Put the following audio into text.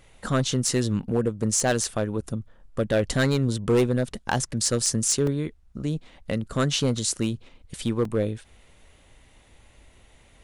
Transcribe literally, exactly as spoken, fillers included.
consciences would have been satisfied with them, but D'Artagnan was brave enough to ask himself sincerely and conscientiously if he were brave.